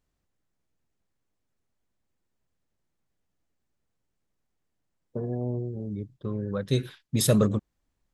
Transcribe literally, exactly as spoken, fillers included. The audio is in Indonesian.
Oh gitu. Berarti bisa berguna